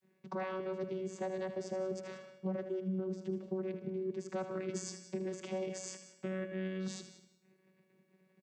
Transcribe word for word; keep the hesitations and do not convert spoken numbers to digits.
ground over these seven episodes. What are the most important new discoveries in this case? There is